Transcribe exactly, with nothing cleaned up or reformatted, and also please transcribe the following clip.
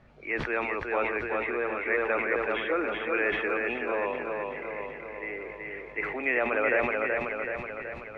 Y eso, digamos, los cuatro recreativos el nombre de ese domingo de junio, digamos, la verdad, la verdad, la verdad, la verdad.